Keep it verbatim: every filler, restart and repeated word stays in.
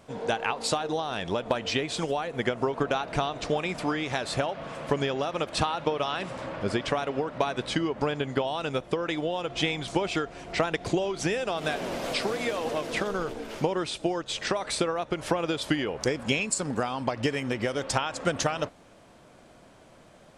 That outside line led by Jason White and the gun broker dot com. twenty-three has help from the eleven of Todd Bodine as they try to work by the two of Brendan Gaughan, and the thirty-one of James Busher trying to close in on that trio of Turner Motorsports trucks that are up in front of this field. They've gained some ground by getting together. Todd's been trying to